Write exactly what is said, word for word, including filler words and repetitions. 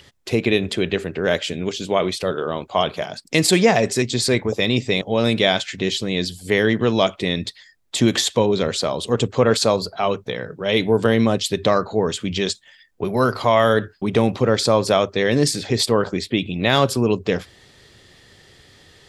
take it into a different direction, which is why we started our own podcast. And so, yeah, it's, it's just like with anything, oil and gas traditionally is very reluctant to expose ourselves or to put ourselves out there, right? We're very much the dark horse. We just, we work hard. We don't put ourselves out there. And this is historically speaking. Now it's a little different.